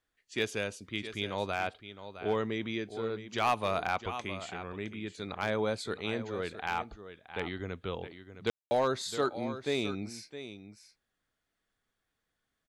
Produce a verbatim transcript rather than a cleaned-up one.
C S S and P H P and all that, or maybe it's or a maybe Java, a application, Java application, or maybe it's an iOS or Android, or app, Android app that you're going to build. There are certain, there are certain things, things